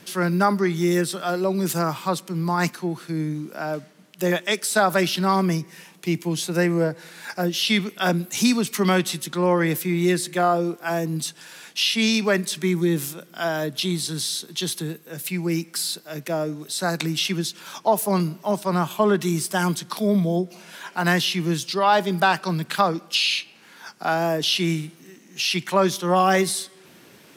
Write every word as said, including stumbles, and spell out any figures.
for a number of years, along with her husband, Michael, who uh, they're ex-Salvation Army people. So they were, uh, she, um, he was promoted to glory a few years ago, and she went to be with uh, Jesus just a, a few weeks ago. Sadly, she was off on off on her holidays down to Cornwall, and as she was driving back on the coach, uh, she she closed her eyes,